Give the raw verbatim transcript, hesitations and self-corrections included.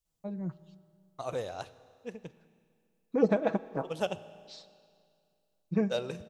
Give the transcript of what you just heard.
समझ में। अबे यार बोला चल